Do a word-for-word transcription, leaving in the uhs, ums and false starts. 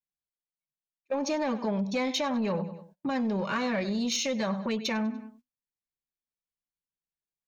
中间的拱肩上有曼努埃尔一世的徽章。